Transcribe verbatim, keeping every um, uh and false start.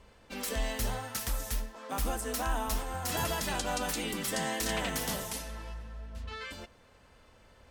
tena bakhosi bawo labadala bathini tena.